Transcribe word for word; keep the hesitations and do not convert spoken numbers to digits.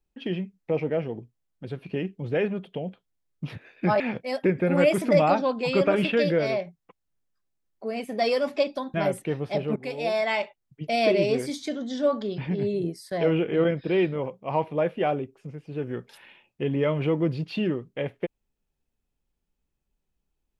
vertigem pra jogar jogo. Mas eu fiquei uns dez minutos tonto, Olha, eu, tentando com me esse daí que eu acostumar com o joguei, que eu eu não tava fiquei. enxergando. É, com esse daí eu não fiquei tonto, Não, é mas porque você é porque jogou era, Beat era esse Saber. estilo de joguinho. Isso, Eu, é. jo- eu entrei no Half-Life Alyx, não sei se você já viu. Ele é um jogo de tiro,